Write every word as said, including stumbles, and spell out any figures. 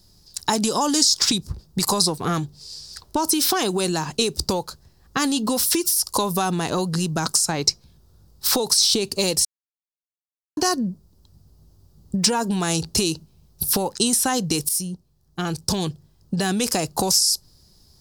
I dey always trip because of am. But e fine wella, Abe talk, and e go fit cover my ugly backside. Folks shake heads. That drag my tail for inside dirty and turn than make I cause